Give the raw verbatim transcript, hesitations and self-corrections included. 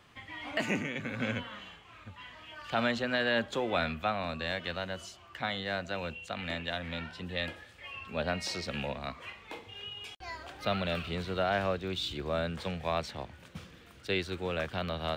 他们现在在做晚饭哦，等一下给大家看一下，在我丈母娘家里面今天晚上吃什么啊？丈母娘平时的爱好就喜欢种花草，这一次过来看到她